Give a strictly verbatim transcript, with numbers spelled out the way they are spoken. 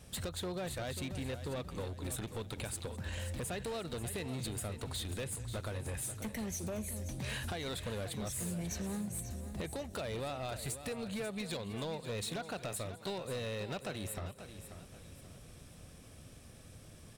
視覚障害者 アイシーティー ネットワークがお送りするポッドキャストサイトワールドにせんにじゅうさん特集です。中根です。高橋です。はい、よろしくお願いします。よろしくお願いします。え今回はシステムギアビジョンの、えー、白方さんと、えー、ナタリーさん